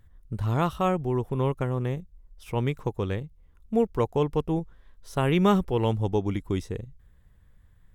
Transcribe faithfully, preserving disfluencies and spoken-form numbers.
ধাৰাসাৰ বৰষুণৰ কাৰণে শ্ৰমিকসকলে মোৰ প্ৰকল্পটো চাৰি মাহ পলম হ'ব বুলি কৈছে।